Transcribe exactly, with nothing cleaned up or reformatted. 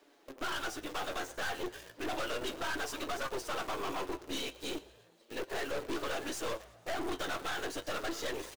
Bana suki bana bastali, mina walobi bana suki baza kusala pa mama bupiki. Le kailo biko la biso, e muta na bana biso tala basheni.